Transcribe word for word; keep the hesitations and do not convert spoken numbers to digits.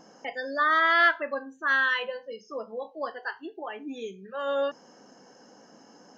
แต่จะลากไปบนทรายเดินสวยๆเพราะว่ากลัวจะจัดที่หัวหินมึง